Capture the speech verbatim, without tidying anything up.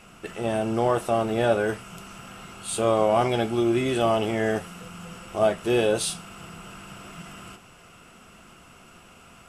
and north on the other. So I'm going to glue these on here like this.